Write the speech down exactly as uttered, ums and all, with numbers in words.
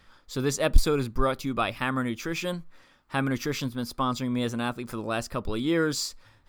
So this episode is brought to you by Hammer Nutrition. Hammer Nutrition has been sponsoring me as an athlete for the last couple of years.